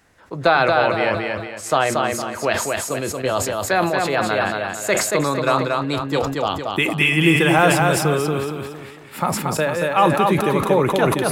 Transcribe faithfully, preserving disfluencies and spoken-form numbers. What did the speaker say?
Och där, där har vi Simons Quest, Quest som utspelar sig fem år senare, sextonhundranittioåtta. Det, det är lite det här som är så... Fan, fan, jag alltid tyckte det var korkat.